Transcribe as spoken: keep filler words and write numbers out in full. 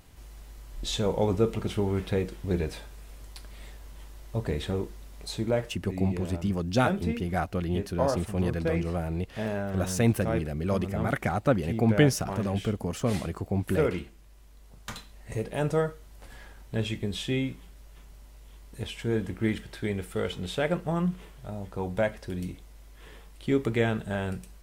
so all the duplicates will rotate with it. Okay, so principio compositivo già impiegato all'inizio della sinfonia del Don Giovanni. L'assenza di guida melodica marcata viene compensata da un percorso armonico completo. Hit enter. As you can see, there's thirty degrees between the first and the second one. I'll go back to the cube again and